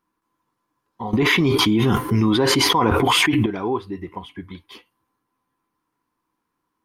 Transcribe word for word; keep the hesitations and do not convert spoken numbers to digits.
En définitive, nous assistons à la poursuite de la hausse des dépenses publiques.